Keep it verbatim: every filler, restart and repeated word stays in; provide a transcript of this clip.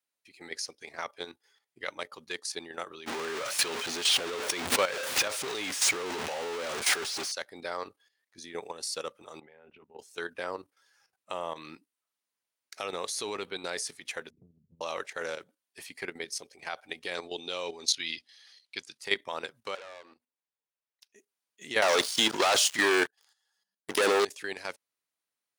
if you can make something happen. You got Michael Dixon. You're not really worried about field position, I don't think. But definitely throw the ball away on first and second down because you don't want to set up an unmanageable third down. Um, I don't know. Still would have been nice if he tried to blow or try to, if he could have made something happen again. We'll know once we get the tape on it. But um, yeah, like he last year, again, only three and a half